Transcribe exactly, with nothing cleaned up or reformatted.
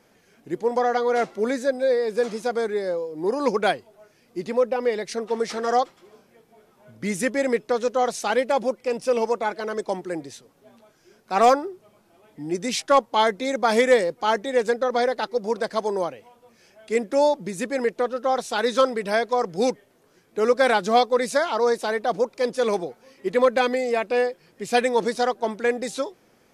Ripun Bora ডাঙরিয়ার police agent হিসাবে নুরুল হুদাই ইতিমধ্যে আমি ইলেকশন কমিশনারক বিজেপির মিত্রজোঁটৰ চাৰিটা ভোট কেঞ্চেল হ'ব তাৰ কাৰণে আমি কমপ্লেইন দিছোঁ। কাৰণ নিৰ্দিষ্ট পাৰ্টিৰ বাহিৰে পাৰ্টিৰ এজেণ্টৰ বাহিৰে কাকো ভোট দেখাব নোৱাৰে, কিন্তু বিজেপিৰ মিত্ৰজোঁটৰ চাৰিজন বিধায়কৰ ভোট তেওঁলোকে ৰাজহুৱা কৰিছে আৰু এই চাৰিটা ভোট কেঞ্চেল হ'ব। ইতিমধ্যে আমি ইয়াতে প্ৰিচাইডিং অফিচাৰক কমপ্লেইন দিছোঁ।